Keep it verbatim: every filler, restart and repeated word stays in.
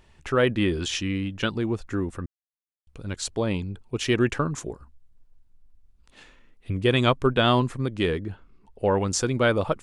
To her ideas, she gently withdrew from and explained what she had returned for. In getting up or down from the gig, or when sitting by the hut